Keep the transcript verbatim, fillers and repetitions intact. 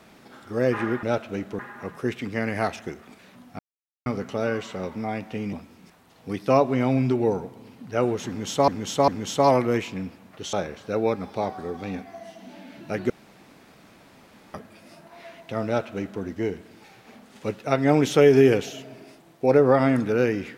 Graduate about to be of Christian County High School. I'm the class of nineteen. We thought we owned the world. That was a consolidation to class. That wasn't a popular event. That turned out to be pretty good. But I can only say this, whatever I am today,